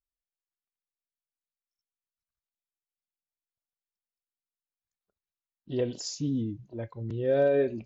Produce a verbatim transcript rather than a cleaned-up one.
Y el, sí, la comida del